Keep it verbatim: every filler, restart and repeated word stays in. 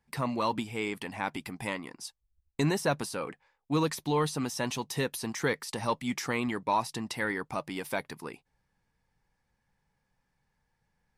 become well-behaved and happy companions. In this episode, we'll explore some essential tips and tricks to help you train your Boston Terrier puppy effectively.